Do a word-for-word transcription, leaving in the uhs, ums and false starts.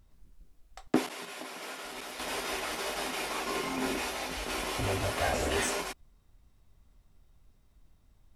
Oh my God, guys.